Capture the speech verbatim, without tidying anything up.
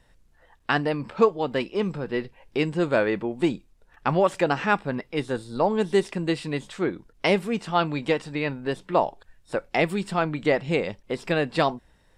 and then put what they inputted into variable v. And what's going to happen is, as long as this condition is true, every time we get to the end of this block, so every time we get here, it's going to jump